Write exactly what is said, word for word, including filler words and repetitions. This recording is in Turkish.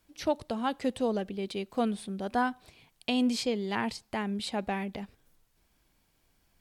çok daha kötü olabileceği konusunda da endişeliler denmiş haberde.